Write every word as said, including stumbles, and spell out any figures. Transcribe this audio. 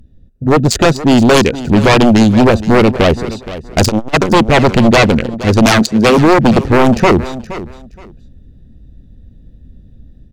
We'll discuss the latest regarding the U S border crisis, as another Republican governor has announced they will be deploying troops